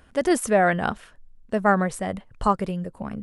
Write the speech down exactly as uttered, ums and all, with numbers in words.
"That is fair enough," the farmer said, pocketing the coin.